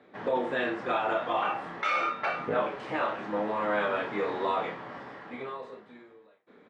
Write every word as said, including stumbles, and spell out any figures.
both ends got up off. That would count as my one around I feel logging. You can also do like